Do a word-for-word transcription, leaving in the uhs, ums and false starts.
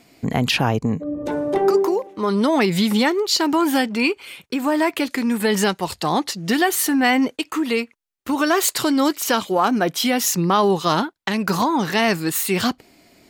entscheiden. Coucou, mon nom est Viviane Chambon-Zadeh et voilà quelques nouvelles importantes de la semaine écoulée. Pour l'astronaute sarrois Mathias Maura, un grand rêve s'est rappelé.